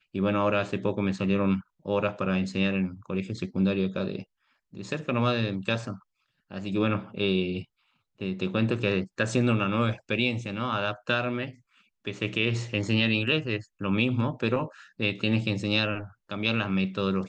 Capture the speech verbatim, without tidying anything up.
Y bueno, ahora hace poco me salieron horas para enseñar en el colegio secundario acá de, de cerca nomás de mi casa. Así que bueno, eh, te, te cuento que está siendo una nueva experiencia, ¿no? Adaptarme, pese a que es enseñar inglés, es lo mismo, pero eh, tienes que enseñar, cambiar las metodologías